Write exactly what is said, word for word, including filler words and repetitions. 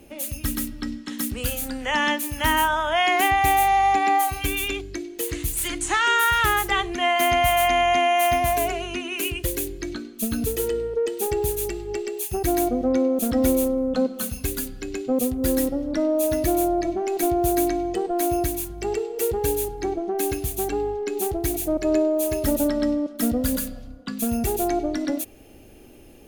Mina nawe sithandane